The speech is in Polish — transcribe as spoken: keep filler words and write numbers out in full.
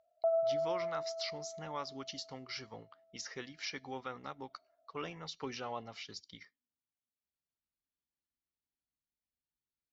"Dziwożona wstrząsnęła złocistą grzywą i schyliwszy głowę na bok, kolejno spojrzała na wszystkich."